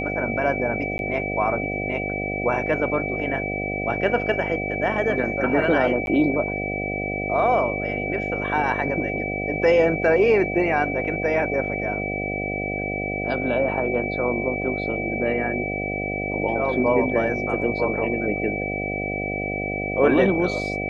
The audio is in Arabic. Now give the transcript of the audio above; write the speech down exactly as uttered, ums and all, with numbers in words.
مثلا بلد انا بيتي هناك وعربيتي هناك وهكذا برضو هنا وهكذا في كذا حته. ده هدف ده انت الصراحه اللي داخل انا على عايز تقيل بقى. اه يعني نفسي احقق حاجه زي كده. انت ايه انت ايه الدنيا عندك؟ انت ايه اهدافك يا عم؟ قبل اي حاجه ان شاء الله توصل لده يعني، ان ابقى شاء مبسوط الله جدا والله ان اسمع انت من توصل بره لحاجه زي ربنا. كده. قول لي والله انت بقى. بص،